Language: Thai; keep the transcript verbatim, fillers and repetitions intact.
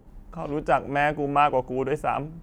เขารู้จักแม่กูมากกว่ากูด้วยซ้ำ